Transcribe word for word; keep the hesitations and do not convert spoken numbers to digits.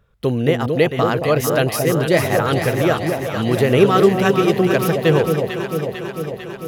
تم نے اپنے پارک اور اسٹنٹ سے مجھے حیران کر دیا! مجھے نہیں معلوم تھا کہ یہ تم کر سکتے ہو۔